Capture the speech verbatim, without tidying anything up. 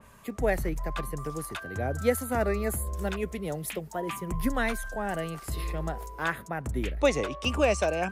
Tipo essa aí que tá aparecendo pra você, tá ligado? E essas aranhas, na minha opinião, estão parecendo demais com a aranha que se chama armadeira. Pois é, e quem conhece a aranha